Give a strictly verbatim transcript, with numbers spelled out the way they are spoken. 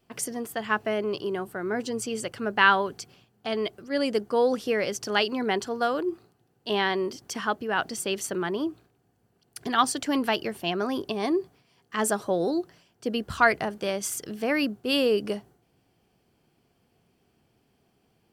accidents that happen, you know, for emergencies that come about. And really the goal here is to lighten your mental load and to help you out to save some money. And also to invite your family in as a whole to be part of this very big